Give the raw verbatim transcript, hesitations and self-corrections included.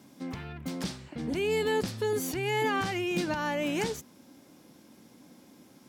Livet pulserar i varje